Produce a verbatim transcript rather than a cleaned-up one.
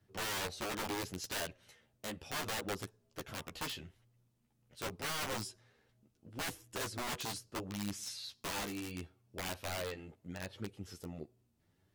Uh, so we're going to do this instead. And part of that was the, the competition. So Braille was, with as much as the Wii spotty Wi-Fi and matchmaking system